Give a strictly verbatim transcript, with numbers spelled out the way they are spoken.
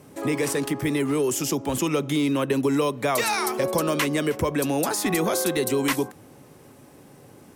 Niggas ain't keeping it real, so so pon so log in or then go log out. Yeah. Economy nyame problem, once we dey hustle the Joe we go